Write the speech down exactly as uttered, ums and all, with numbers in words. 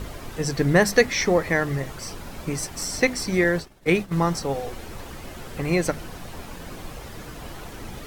is a domestic shorthair mix. He's six years, eight months old, and he is a